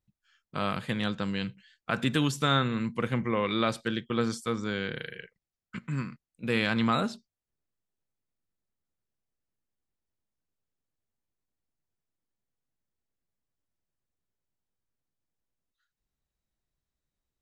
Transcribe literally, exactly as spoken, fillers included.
Ah, genial también. ¿A ti te gustan, por ejemplo, las películas estas de, de animadas?